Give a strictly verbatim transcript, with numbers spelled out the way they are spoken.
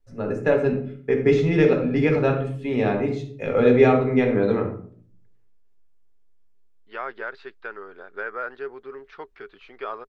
aslında. İstersen be- beşinci lige, lige kadar düşsün yani. Hiç e, öyle bir yardım gelmiyor değil mi? Ya gerçekten öyle ve bence bu durum çok kötü çünkü adam